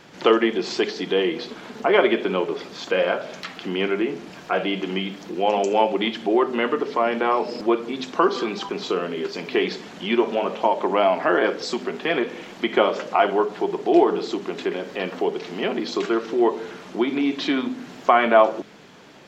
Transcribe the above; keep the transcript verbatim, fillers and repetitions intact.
thirty to sixty days. I got to get to know the staff, community. I need to meet one-on-one with each board member to find out what each person's concern is, in case you don't want to talk around her as the superintendent, because I work for the board, the superintendent, and for the community. So therefore, we need to find out